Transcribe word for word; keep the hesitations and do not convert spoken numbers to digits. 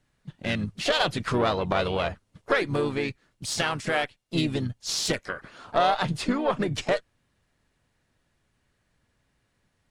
And shout out to Cruella, by the way. Great movie. Soundtrack, even sicker. Uh, I do want to get